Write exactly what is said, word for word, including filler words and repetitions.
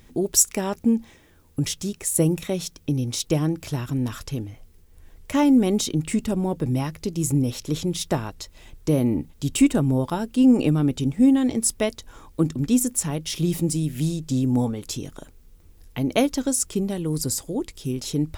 Obstgarten und stieg senkrecht in den sternklaren Nachthimmel. Kein Mensch in Tütermoor bemerkte diesen nächtlichen Start, denn die Tütermoorer gingen immer mit den Hühnern ins Bett und um diese Zeit schliefen sie wie die Murmeltiere. Ein älteres, kinderloses Rotkehlchen